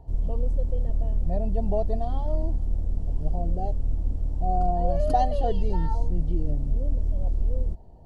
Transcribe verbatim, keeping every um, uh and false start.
Bangus na tinapa. Meron dyan bote ng, what do you call that? Uh, Spanish sardines ni G M. Yun, masarap yun.